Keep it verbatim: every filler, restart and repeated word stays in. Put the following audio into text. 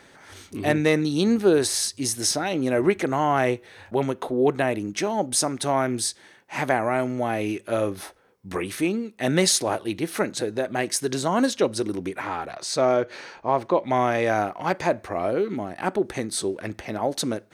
Mm-hmm. And then the inverse is the same. You know, Rick and I, when we're coordinating jobs, sometimes have our own way of briefing, and they're slightly different. So that makes the designer's jobs a little bit harder. So I've got my uh, iPad Pro, my Apple Pencil, and Penultimate